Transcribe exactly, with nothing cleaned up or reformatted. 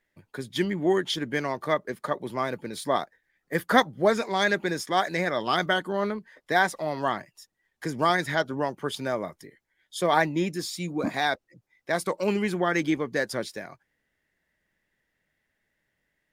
because Jimmy Ward should have been on Kupp if Kupp was lined up in the slot. If Kupp wasn't lined up in the slot and they had a linebacker on them, that's on Ryans because Ryans had the wrong personnel out there. So I need to see what happened. That's the only reason why they gave up that touchdown.